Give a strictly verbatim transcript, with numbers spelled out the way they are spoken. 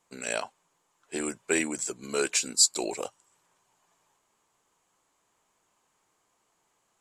now. He would be with the merchant's daughter.